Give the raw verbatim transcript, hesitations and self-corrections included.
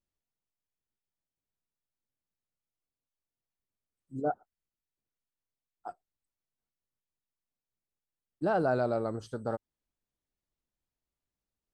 لا لا لا لا لا, لا مش للدرجة.